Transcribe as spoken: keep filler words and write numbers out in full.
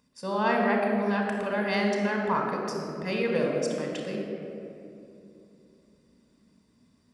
So I reckon we'll have to put our hands in our pockets and pay your bill, Mister Benchley.